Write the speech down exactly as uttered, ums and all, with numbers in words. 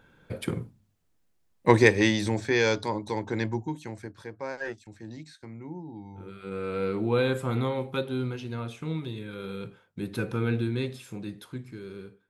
actuellement. Ok, et ils ont fait, euh, t'en, t'en connais beaucoup qui ont fait prépa et qui ont fait l'X comme nous ou... Euh, ouais, enfin non, pas de ma génération, mais, euh, mais t'as pas mal de mecs qui font des trucs. euh,